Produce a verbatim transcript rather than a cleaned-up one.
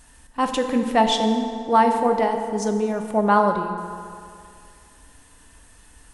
After confession, life or death is a mere formality.